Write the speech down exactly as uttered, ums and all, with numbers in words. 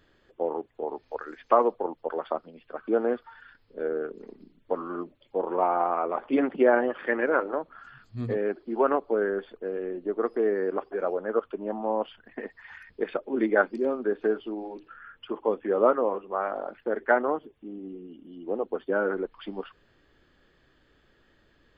por, por, por el Estado, por, por las administraciones, eh, por, por la, la ciencia en general, ¿no? Uh-huh. Eh, y bueno, pues eh, yo creo que los piedrabueneros teníamos esa obligación de ser sus, sus conciudadanos más cercanos y, y bueno, pues ya le pusimos